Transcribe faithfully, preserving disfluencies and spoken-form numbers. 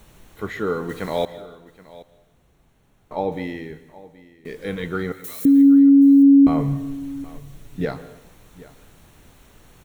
for sure we can all we can all all be all be in agreement about, in agreement about um, um, yeah.